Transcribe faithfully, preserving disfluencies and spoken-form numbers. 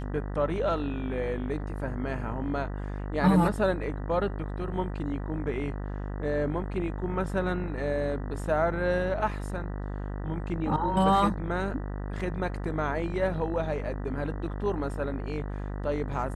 بالطريقة ال- اللي انت فاهماها. هما يعني اه. مثلا اجبار الدكتور ممكن يكون بايه؟ آه، ممكن يكون مثلا آه، بسعر آه، احسن، ممكن يكون اه. بخدمة خدمة اجتماعية هو هيقدمها للدكتور، مثلا ايه؟ طيب